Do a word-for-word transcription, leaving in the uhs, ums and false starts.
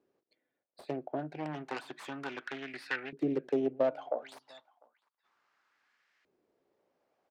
Se encuentra en la intersección de la calle Elizabeth y la calle Bathurst.